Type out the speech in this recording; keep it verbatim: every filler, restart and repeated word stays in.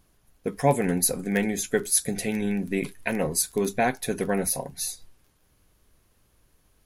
The provenance of the manuscripts containing the Annals goes back to the Renaissance.